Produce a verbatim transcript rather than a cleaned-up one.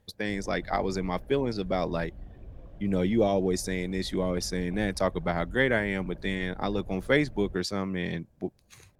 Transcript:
things like I was in my feelings about, like, you know, you always saying this, you always saying that, talk about how great I am, but then I look on Facebook or something and